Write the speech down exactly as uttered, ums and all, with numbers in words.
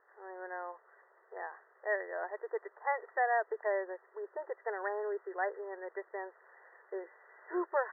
I don't even know. Yeah, there we go. I had to get the tent set up because we think it's going to rain. We see lightning in the distance. It's super